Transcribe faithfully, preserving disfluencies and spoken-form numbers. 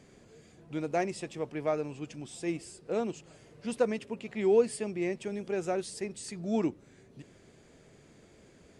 do, da iniciativa privada nos últimos seis anos, justamente porque criou esse ambiente onde o empresário se sente seguro